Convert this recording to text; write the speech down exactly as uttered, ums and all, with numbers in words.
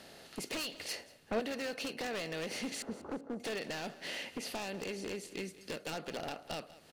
It's peaked. I wonder whether he'll keep going or he's done it now. He's found, he's, he's, he's, I'd be like that. I'd